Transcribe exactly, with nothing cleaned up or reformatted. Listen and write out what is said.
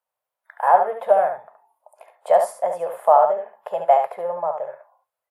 I'll return, just as your father came back to your mother.